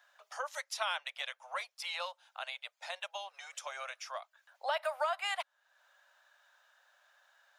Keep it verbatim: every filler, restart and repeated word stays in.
The perfect time to get a great deal on a dependable new Toyota truck. Like a rugged